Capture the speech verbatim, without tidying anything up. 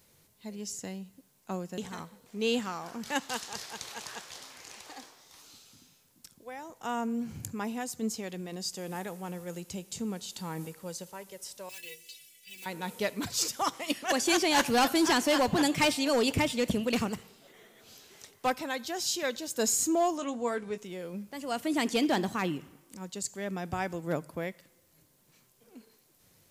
How do you say? Oh, the Ni hao. Ni hao. Well, um, my husband's here to minister, and I don't want to really take too much time because if I get started, he might not get much time. 我先生要主要分享，所以我不能开始，因为我一开始就停不了了。But can I just share just a small little word with you? 但是我要分享简短的话语。I'll just grab my Bible real quick.